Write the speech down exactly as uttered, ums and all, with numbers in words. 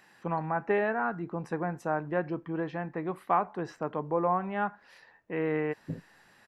Sono a Matera, di conseguenza il viaggio più recente che ho fatto è stato a Bologna.